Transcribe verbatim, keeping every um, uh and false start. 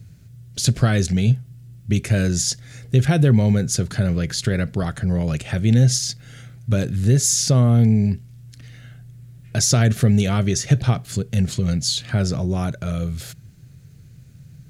surprised me because they've had their moments of kind of like straight up rock and roll, like heaviness. But this song, aside from the obvious hip hop fl- influence, has a lot of